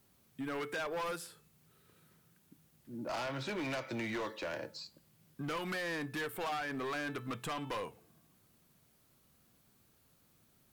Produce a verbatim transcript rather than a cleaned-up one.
You know what that was? I'm assuming not the New York Giants. No man dare fly in the land of Mutombo.